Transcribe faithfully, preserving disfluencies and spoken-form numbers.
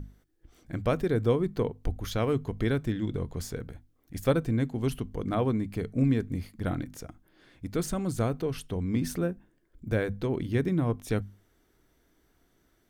Empati redovito pokušavaju kopirati ljude oko sebe i stvarati neku vrstu pod navodnike umjetnih granica. I to samo zato što misle da je to jedina opcija